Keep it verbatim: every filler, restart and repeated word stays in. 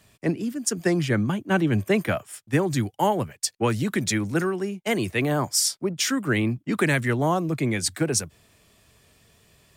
and even some things you might not even think of. They'll do all of it, while you can do literally anything else. With TruGreen, you can have your lawn looking as good as a